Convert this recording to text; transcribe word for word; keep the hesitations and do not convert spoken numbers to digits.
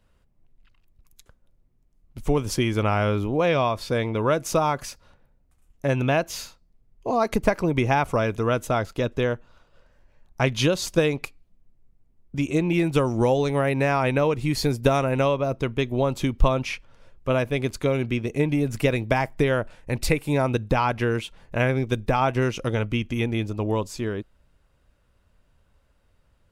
Before the season, I was way off saying the Red Sox and the Mets. Well, I could technically be half right if the Red Sox get there. I just think the Indians are rolling right now. I know what Houston's done. I know about their big one two punch, but I think it's going to be the Indians getting back there and taking on the Dodgers, and I think the Dodgers are going to beat the Indians in the World Series.